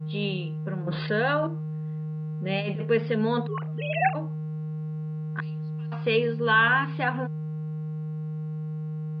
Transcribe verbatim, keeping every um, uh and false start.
de promoção, né? Depois você monta o hotel, aí os passeios lá se arrumam